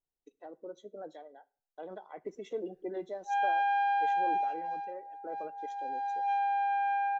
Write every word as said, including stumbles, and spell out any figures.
খেয়াল করেছে কিনা জানি না, তারা কিন্তু আর্টিফিশিয়াল ইন্টেলিজেন্সটা এই সকল গাড়ির মধ্যে অ্যাপ্লাই করার চেষ্টা করছে।